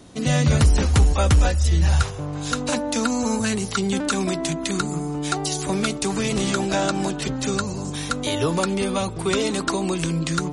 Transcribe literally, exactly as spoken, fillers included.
I'd do anything you tell me to do, just for me to win. Younger, I'm what to do.